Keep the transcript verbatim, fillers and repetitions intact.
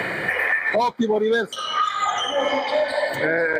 Ottimo riverso. Eh.